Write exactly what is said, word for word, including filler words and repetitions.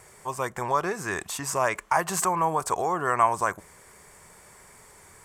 I was like, then what is it? She's like, I just don't know what to order. And I was like,